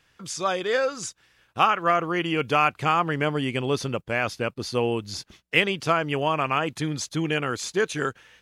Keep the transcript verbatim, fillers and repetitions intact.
Website is hot rod radio dot com. Remember, you can listen to past episodes anytime you want on iTunes, TuneIn, or Stitcher.